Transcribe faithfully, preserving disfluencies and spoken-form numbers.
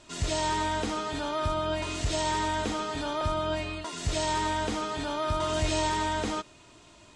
Siamo noi, siamo noi, siamo noi, siamo